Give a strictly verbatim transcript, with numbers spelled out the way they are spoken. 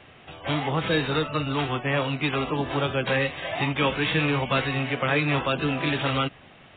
बहुत सारे जरूरतमंद लोग होते हैं, उनकी जरूरतों को पूरा करता है, जिनके ऑपरेशन नहीं हो पाते, जिनकी पढ़ाई नहीं हो पाती, उनके लिए सलमान